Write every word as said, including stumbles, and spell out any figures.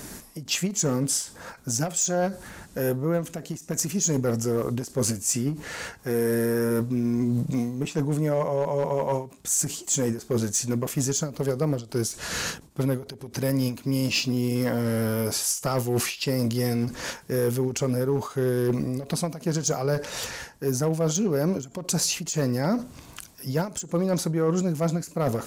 ćwicząc zawsze byłem w takiej specyficznej bardzo dyspozycji. Myślę głównie o, o, o psychicznej dyspozycji, no bo fizyczna to wiadomo, że to jest pewnego typu trening mięśni, stawów, ścięgien, wyuczone ruchy, no to są takie rzeczy, ale zauważyłem, że podczas ćwiczenia ja przypominam sobie o różnych ważnych sprawach.